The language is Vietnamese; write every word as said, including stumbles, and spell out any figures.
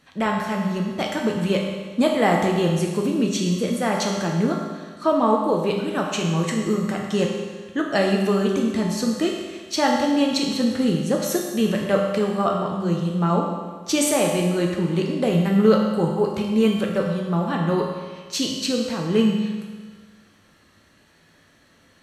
đang khan hiếm tại các bệnh viện, nhất là thời điểm dịch Covid mười chín diễn ra trong cả nước. Kho máu của Viện Huyết học Truyền máu Trung ương cạn kiệt. Lúc ấy với tinh thần xung kích, chàng thanh niên Trịnh Xuân Thủy dốc sức đi vận động kêu gọi mọi người hiến máu. Chia sẻ về người thủ lĩnh đầy năng lượng của Hội Thanh niên Vận động Hiến máu Hà Nội, chị Trương Thảo Linh